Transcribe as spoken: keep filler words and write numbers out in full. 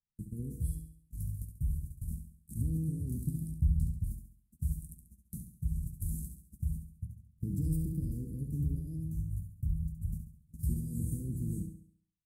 Adjust the pole, open the lock, slide the pole to the